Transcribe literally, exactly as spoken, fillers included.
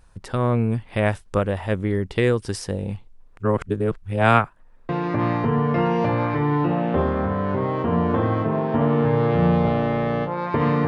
tongue hath but a heavier tale to say. Yeah.